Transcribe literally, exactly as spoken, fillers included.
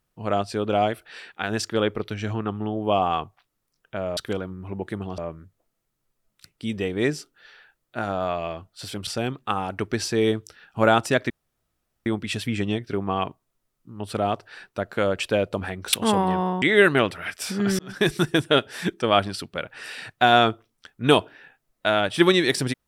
Horacio Drive a je skvělý, protože ho namlouvá uh, skvělým hlubokým hlasem Keith Davis uh, se svým psem a dopisy Horácia, který mu píše svý ženě, kterou má moc rád, tak čte Tom Hanks osobně. Oh. Dear Mildred. Hmm. to, to vážně super. Uh, no, uh, čili oni, jak jsem říkal,